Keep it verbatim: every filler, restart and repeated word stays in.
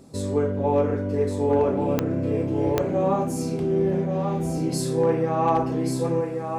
Sue porte, sue porte, grazie, grazie, i suoi atri sono